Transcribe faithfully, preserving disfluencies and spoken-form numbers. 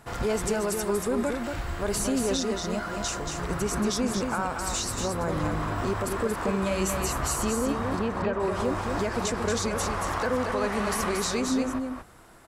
Я сделала свой выбор. В России я жить не хочу. Здесь не жизнь, а существование. И поскольку у меня есть силы, есть здоровье, я хочу прожить вторую половину своей жизни